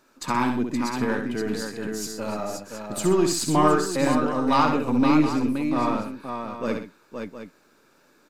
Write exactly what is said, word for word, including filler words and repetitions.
time with these characters. It's uh, it's really smart and a lot of amazing uh, like like like